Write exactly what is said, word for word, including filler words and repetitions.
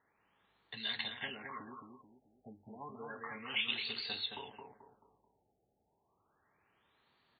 إنك هل commercially successful.